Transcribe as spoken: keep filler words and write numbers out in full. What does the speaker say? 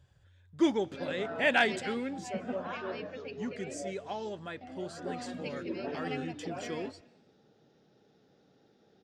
Google Play, and iTunes. You can see all of my post links for our YouTube shows.